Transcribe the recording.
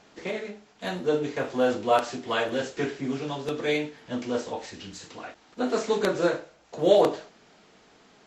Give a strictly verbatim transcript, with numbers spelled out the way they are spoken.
heavy, and then we have less blood supply, less perfusion of the brain, and less oxygen supply. Let us look at the quote